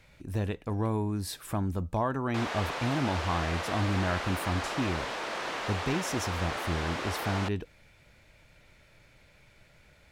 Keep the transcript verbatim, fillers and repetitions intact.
that it arose from the bartering of animal hides on the American frontier. The basis of that theory is founded